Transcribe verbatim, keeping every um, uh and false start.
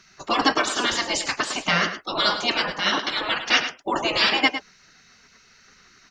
Porta persones amb discapacitat o malaltia mental en el mercat ordinari de